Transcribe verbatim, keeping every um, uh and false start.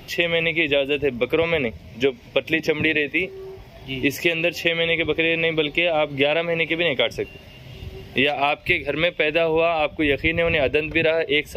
छः महीने की इजाज़त है बकरों में नहीं, जो पतली चमड़ी रहती इसके अंदर छः महीने के बकरे नहीं बल्कि आप ग्यारह महीने के भी नहीं काट सकते। या आपके घर में पैदा हुआ, आपको यकीन है उन्हें अदंत भी रहा, एक